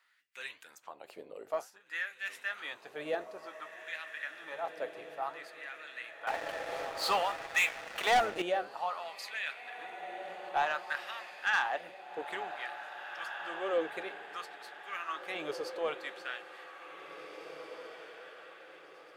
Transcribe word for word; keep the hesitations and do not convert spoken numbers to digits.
Där inte ens på andra kvinnor. Fast det, det stämmer ju inte, för egentligen så då borde han bli ännu mer attraktiv, för han är ju så jävla laid back. Så det Glenn D har avslöjat nu är att när han är på krogen då, då, går, omkring, då går han omkring och så står det typ så här: